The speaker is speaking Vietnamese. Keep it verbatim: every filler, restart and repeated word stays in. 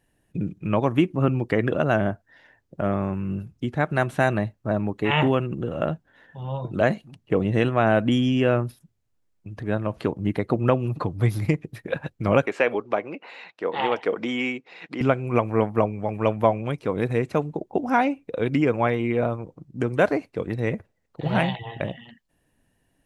Nó còn vi ai pi hơn một cái nữa là um, đi tháp Nam San này, và một cái À. tour nữa Ồ. đấy, kiểu như thế mà đi ờ, thực ra nó kiểu như cái công nông của mình ấy. Nó là cái xe bốn bánh ấy. Kiểu nhưng mà À. kiểu đi đi lăng lòng lòng vòng vòng lòng vòng ấy, kiểu như thế trông cũng cũng hay. Ở đi ở ngoài ờ, đường đất ấy, kiểu như thế cũng À. hay đấy.